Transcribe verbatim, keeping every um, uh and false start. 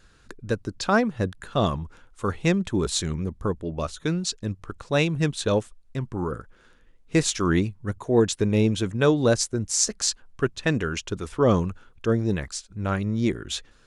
that the time had come for him to assume the purple buskins and proclaim himself emperor. History records the names of no less than six pretenders to the throne during the next nine years.